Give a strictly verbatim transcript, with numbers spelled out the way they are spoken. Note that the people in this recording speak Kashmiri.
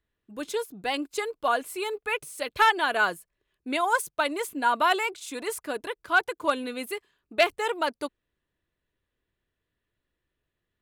بہٕ چھس بینک چن پالیسین پیٹھ سیٹھاہ ناراض۔ مےٚ اوس پننس نابالغ شرس خٲطرٕ کھاتہٕ کھولنہٕ وز بہتر مدتک